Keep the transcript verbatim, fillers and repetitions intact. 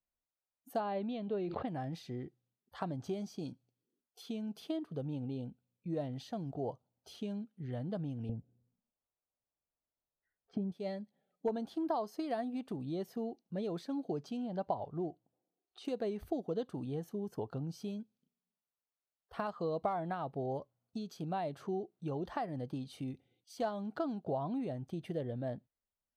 在面对困难时，他们坚信听天主的命令远胜过听人的命令。今天我们听到，虽然与主耶稣没有生活经验的保禄，却被复活的主耶稣所更新。他和巴尔纳伯一起迈出犹太人的地区，向更广远地区的人们